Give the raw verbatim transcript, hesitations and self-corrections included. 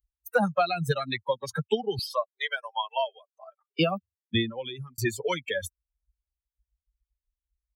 Sitähänpä länsirannikkoa, koska Turussa nimenomaan lauantaina. Joo. Niin oli ihan siis oikeasti